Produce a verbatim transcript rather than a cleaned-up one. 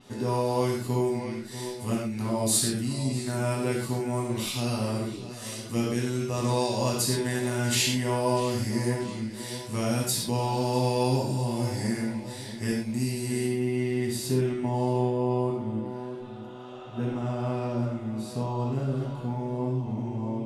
دعائكم والناصبين لكم الخير وبالبراءة من أشيائهم وأتباعهم إني سلمان لمن سالكم